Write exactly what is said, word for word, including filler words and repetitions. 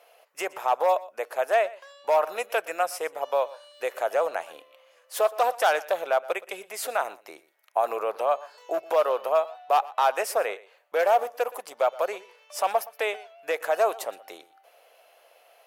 जे भाव देखा जाए वर्णित दिन से भाव देखा जाऊ नाही। स्वतः चालित होला परि केही दिसु नाहंती। अनुरोध उपरोध बा आदेश रे बेढ़ा भितर को जीवा परि समस्ते देखा जाउछंती।